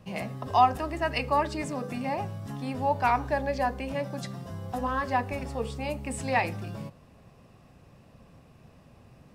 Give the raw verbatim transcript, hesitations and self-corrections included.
है। अब औरतों के साथ एक और चीज़ होती है कि वो काम करने जाती है, कुछ वहाँ जाके सोचती हैं किस लिए आई थी।